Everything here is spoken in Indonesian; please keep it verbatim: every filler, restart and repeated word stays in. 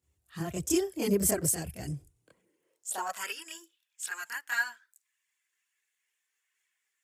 Hal kecil yang dibesar-besarkan. Selamat hari ini, selamat Natal.